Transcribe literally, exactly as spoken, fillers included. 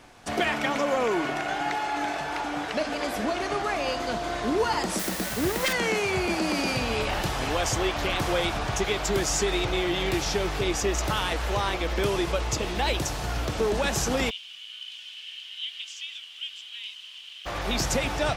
Back on the road. Making his way to the ring, Wes Lee. And Wes Lee can't wait to get to a city near you to showcase his high-flying ability. But tonight, for Wes Lee, you can see the bridge weight. He's taped up